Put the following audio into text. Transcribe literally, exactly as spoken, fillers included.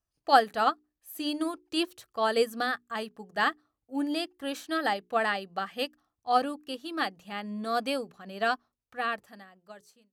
पल्ट सिनु टिफ्ट कलेजमा आइपुग्दा उनले कृष्णलाई पढाइबाहेक अरू केहीमा ध्यान नदेऊ भनेर प्रार्थना गर्छिन्।